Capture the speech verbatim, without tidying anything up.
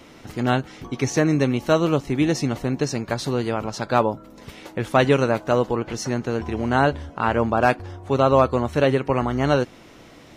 nacional y que sean indemnizados los civiles inocentes en caso de llevarlas a cabo. El fallo, redactado por el presidente del tribunal, Aharon Barak, fue dado a conocer ayer por la mañana de